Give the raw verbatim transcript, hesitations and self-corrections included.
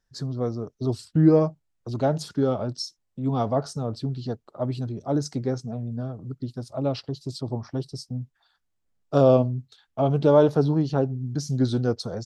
beziehungsweise so früher, also ganz früher als junger Erwachsener, als Jugendlicher, habe ich natürlich alles gegessen, irgendwie, ne? Wirklich das Allerschlechteste vom Schlechtesten. Ähm, aber mittlerweile versuche ich halt ein bisschen gesünder zu essen.